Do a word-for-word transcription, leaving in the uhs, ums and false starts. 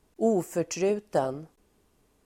oförtruten